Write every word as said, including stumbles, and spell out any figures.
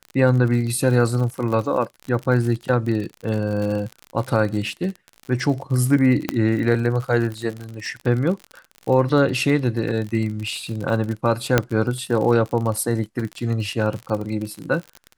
Bir anda bilgisayar yazılım fırladı. Artık yapay zeka bir e, atağa geçti. Ve çok hızlı bir e, ilerleme kaydedeceğinden de şüphem yok. Orada şey de, de e, değinmişsin. Hani bir parça yapıyoruz. İşte o yapamazsa elektrikçinin işi yarım kalır gibisinden.